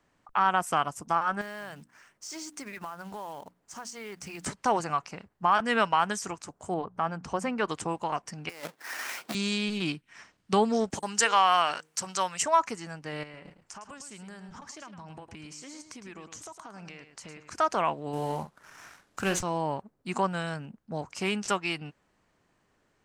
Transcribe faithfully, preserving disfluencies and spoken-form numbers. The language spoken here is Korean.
알았어, 알았어. 나는 씨씨티비 많은 거 사실 되게 좋다고 생각해. 많으면 많을수록 좋고 나는 더 생겨도 좋을 것 같은 게 이 너무 범죄가 점점 흉악해지는데 잡을 수 있는 확실한 방법이 씨씨티비로 투석하는 게 제일 크다더라고. 그래서 이거는 뭐 개인적인